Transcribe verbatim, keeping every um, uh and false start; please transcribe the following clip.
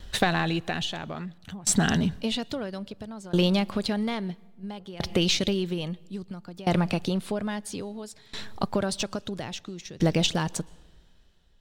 felállításában használni. És hát tulajdonképpen az a lényeg, hogyha nem megértés révén jutnak a gyermekek információhoz, akkor az csak a tudás külsődleges látszat